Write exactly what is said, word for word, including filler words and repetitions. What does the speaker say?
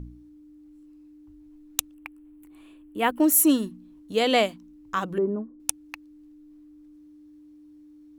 Yakusin yele ablenu.